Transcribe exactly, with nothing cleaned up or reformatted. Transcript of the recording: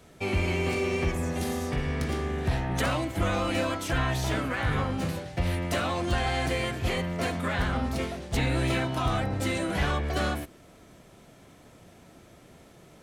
Don't throw your trash around. Don't let it hit the ground. Do your part to help the